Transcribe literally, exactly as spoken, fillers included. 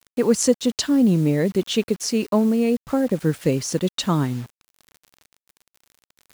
It was such a tiny mirror that she could see only a part of her face at a time.